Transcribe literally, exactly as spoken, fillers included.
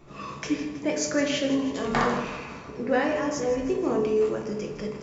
Okay, next question. Um, do I ask everything or do you want to take turns?